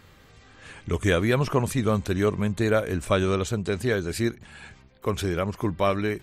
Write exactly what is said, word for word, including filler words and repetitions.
Lo que habíamos conocido anteriormente era el fallo de la sentencia, es decir, consideramos culpable